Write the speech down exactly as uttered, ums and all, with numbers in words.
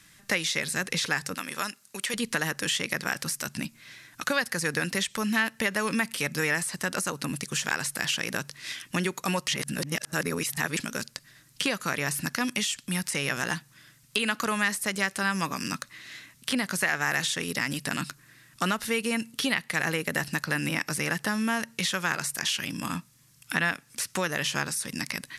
Te is érzed, és látod, ami van, úgyhogy itt a lehetőséged változtatni. A következő döntéspontnál például megkérdőjelezheted az automatikus választásaidat, mondjuk a motorsétnőgyáradioisztávís mögött. Ki akarja ezt nekem, és mi a célja vele? Én akarom ezt egyáltalán magamnak? Kinek az elvárásai irányítanak? A nap végén kinek kell elégedetnek lennie az életemmel és a választásaimmal? Erre spoileres válasz, hogy neked.